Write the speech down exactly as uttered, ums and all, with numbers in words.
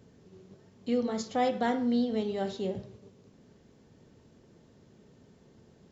you must try Banh Mi when you are here